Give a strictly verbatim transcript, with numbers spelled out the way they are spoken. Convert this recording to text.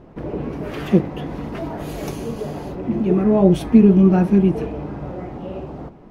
Perfetto. Chiamerò Auspiro di onda ferita.